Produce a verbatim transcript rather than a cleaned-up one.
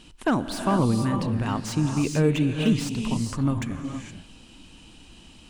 Phelps, following Manton Bout, seemed to be urging haste upon the promoter.